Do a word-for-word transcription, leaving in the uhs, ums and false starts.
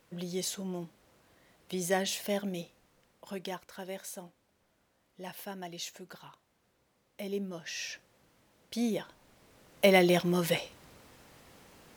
Oublié saumon, visage fermé, regard traversant. La femme a les cheveux gras. Elle est moche. Pire, elle a l'air mauvais.